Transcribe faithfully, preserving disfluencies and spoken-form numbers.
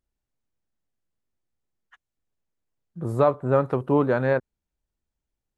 بالظبط زي ما انت بتقول يعني.